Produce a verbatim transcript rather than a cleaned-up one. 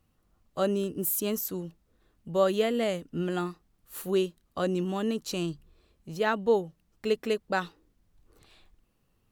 Ɔni nsɛnsu, bɔyɛlɛ mlan, fue ɔni mɔ́nɛkyɛ, vyábo klekle kpá.